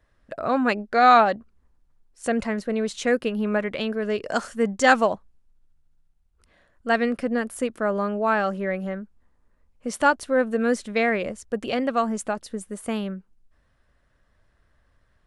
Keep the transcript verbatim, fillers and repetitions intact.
Oh my God. Sometimes when he was choking, he muttered angrily, "Ugh, the devil!" Levin could not sleep for a long while, hearing him. His thoughts were of the most various, but the end of all his thoughts was the same.